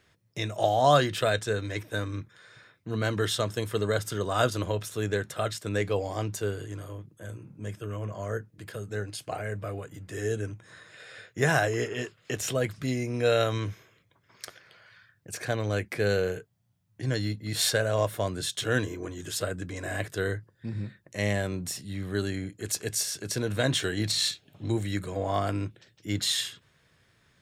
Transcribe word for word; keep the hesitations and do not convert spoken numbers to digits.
in awe. You try to make them remember something for the rest of their lives, and hopefully they're touched and they go on to, you know, and make their own art because they're inspired by what you did. And yeah, it, it it's like being, um, it's kind of like, uh, you know, you, you set off on this journey when you decide to be an actor, mm-hmm. and you really, it's, it's, it's an adventure. Each movie you go on, each